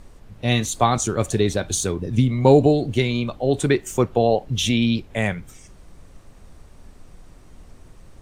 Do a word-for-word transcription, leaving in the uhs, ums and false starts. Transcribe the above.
and sponsor of today's episode, the mobile game Ultimate Football G M.